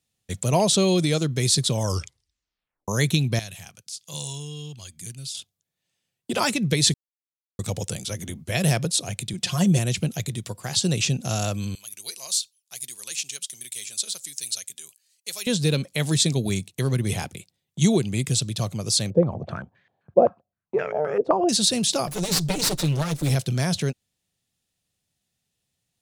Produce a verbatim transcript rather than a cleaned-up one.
But also the other basics are breaking bad habits. Oh my goodness. You know, I could basically do a couple of things. I could do bad habits. I could do time management. I could do procrastination. Um, I could do weight loss. I could do relationships, communications. There's a few things I could do. If I just did them every single week, everybody would be happy. You wouldn't be, because I'd be talking about the same thing all the time. But you know, it's always the same stuff. These basics in life we have to master.